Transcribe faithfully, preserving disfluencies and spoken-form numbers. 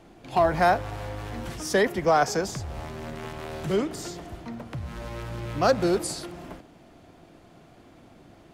hard hat, safety glasses, boots, mud boots,